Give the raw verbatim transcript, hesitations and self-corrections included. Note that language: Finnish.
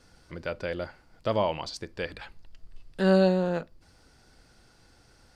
mitä teillä tavanomaisesti tehdään? Öö,